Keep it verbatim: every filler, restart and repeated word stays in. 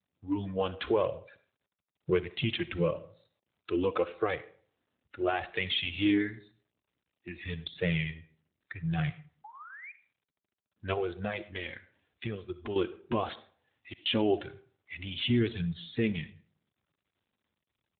Room one twelve, where the teacher dwells. The look of fright, the last thing she hears is him saying good night. Noah's nightmare feels the bullet bust his shoulder, and he hears him singing.